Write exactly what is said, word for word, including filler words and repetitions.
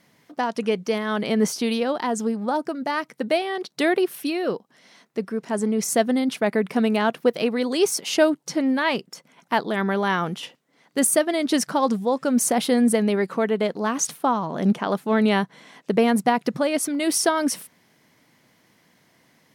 About to get down in the studio as we welcome back the band Dirty Few. The group has a new seven-inch record coming out with a release show tonight at Larimer Lounge. The seven-inch is called Volcom Sessions, and they recorded it last fall in California. The band's back to play us some new songs